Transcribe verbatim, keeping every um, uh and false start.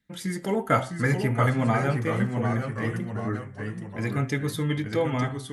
precisa colocar. Mas aqui, uma limonada não tem nem como, né? Não tem nem como. Mas é que eu não tenho costume de tomar.